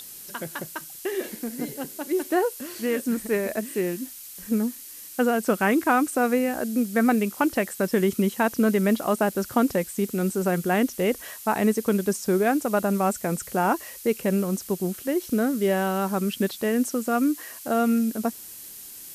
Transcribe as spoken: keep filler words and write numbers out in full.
wie, wie ist das? Nee, das müsst ihr erzählen. Ne? Also als du reinkamst, da wir, wenn man den Kontext natürlich nicht hat, ne, den Mensch außerhalb des Kontexts sieht und es ist ein Blind Date, war eine Sekunde des Zögerns, aber dann war es ganz klar, wir kennen uns beruflich, ne, wir haben Schnittstellen zusammen. Ähm, was